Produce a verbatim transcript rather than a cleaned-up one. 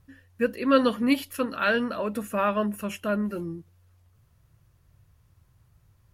wird immer noch nicht von allen Autofahrern verstanden.